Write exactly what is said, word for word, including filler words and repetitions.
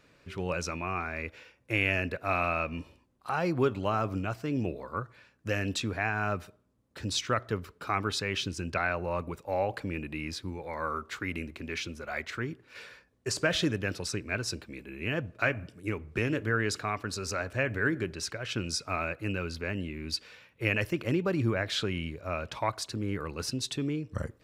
as am I. And um, I would love nothing more than to have constructive conversations and dialogue with all communities who are treating the conditions that I treat, especially the dental sleep medicine community. And I've, I've you know, been at various conferences. I've had very good discussions uh, in those venues. And I think anybody who actually uh, talks to me or listens to me right.